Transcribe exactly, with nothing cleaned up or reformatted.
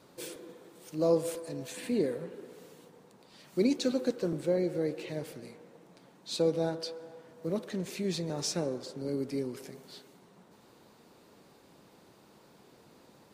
love and fear, we need to look at them very, very carefully so that we're not confusing ourselves in the way we deal with things.